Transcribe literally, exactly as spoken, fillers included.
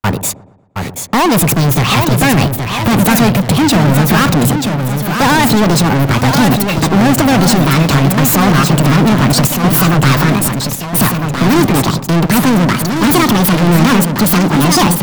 bodies. All this explains their hefty burn rate, but does make potential reasons for optimism. There are a few additional early pipeline candidates, but most of their additional battery targets are sold off into development partnerships with several biopharmas. So, the limit in the case, the pipeline is robust. Once an optimized center really knows, just sell it when they're shares.